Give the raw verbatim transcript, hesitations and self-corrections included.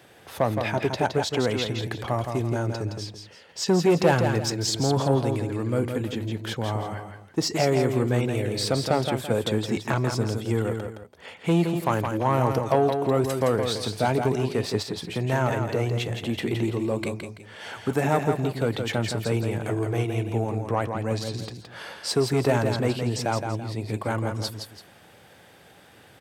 Fund habitat restoration in the Carpathian Mountains. Sylvia Dan lives in a small holding in the remote village of Muxwara. This area of Romania is sometimes referred to as the Amazon of Europe. Here you can find wild, old-growth forests of valuable ecosystems which are now in danger due to illegal logging. With the help of Nico de Transylvania, a Romanian-born Brighton resident, Sylvia Dan is making this album using her grandmother's